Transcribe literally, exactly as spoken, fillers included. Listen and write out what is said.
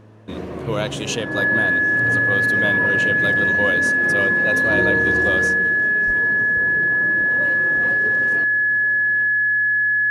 who are actually shaped like men, as opposed to men who are shaped like little boys. So that's why I like these clothes.